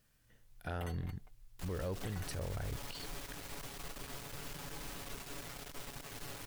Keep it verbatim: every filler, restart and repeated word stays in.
Um, we're open till like